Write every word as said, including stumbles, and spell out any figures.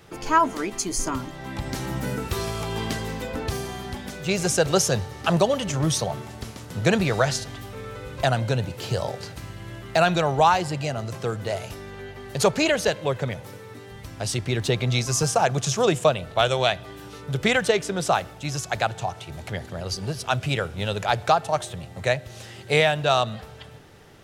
Calvary, Tucson. Jesus said, listen, I'm going to Jerusalem. I'm going to be arrested, and I'm going to be killed, and I'm going to rise again on the third day. And so Peter said, Lord, come here. I see Peter taking Jesus aside, which is really funny, by the way. So Peter takes him aside. Jesus, I got to talk to you. Come here, come here. Listen, this, I'm Peter. You know, the guy, God talks to me, okay? And um,